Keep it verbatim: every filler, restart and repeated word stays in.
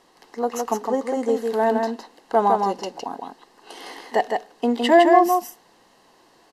It looks, looks completely, completely different from authentic one. The, the internal